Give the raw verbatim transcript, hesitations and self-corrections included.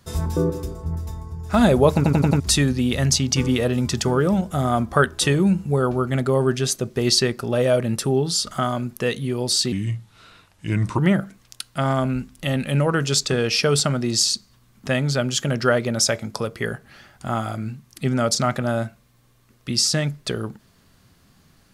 Hi, welcome to the N C T V editing tutorial, um, part two, where we're going to go over just the basic layout and tools um, that you'll see in Premiere. Um, and in order just to show some of these things, I'm just going to drag in a second clip here. Um, even though it's not going to be synced or